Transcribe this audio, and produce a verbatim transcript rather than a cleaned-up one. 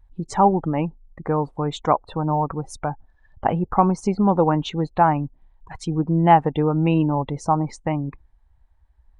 He told me," the girl's voice dropped to an awed whisper, "that he promised his mother when she was dying that he would never do a mean or dishonest thing."